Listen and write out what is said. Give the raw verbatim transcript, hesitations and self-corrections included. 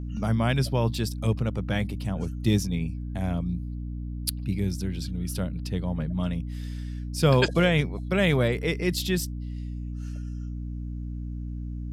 I might as well just open up a bank account with Disney um, because they're just going to be starting to take all my money. So, but anyway, but anyway, it, it's just